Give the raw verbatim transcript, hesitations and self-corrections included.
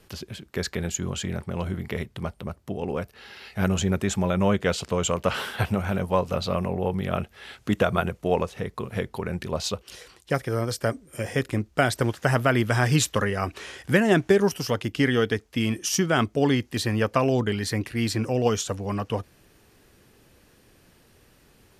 keskeinen syy on siinä, että meillä on hyvin kehittymättömät puolueet. Ja hän on siinä tismalleen oikeassa. Toisaalta hänen valtaansa on ollut omiaan pitämään ne puolueet heikko, heikkouden tilassa. Jatketaan tästä hetken päästä, mutta tähän väliin vähän historiaa. Venäjän perustuslaki kirjoitettiin syvän poliittisen ja taloudellisen kriisin oloissa vuonna tuhat